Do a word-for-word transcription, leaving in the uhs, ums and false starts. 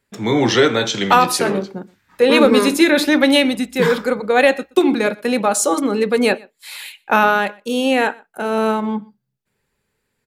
Мы уже начали медитировать. Абсолютно. Ты либо угу. медитируешь, либо не медитируешь, грубо говоря, это тумблер, ты либо осознан, либо нет. А, и эм,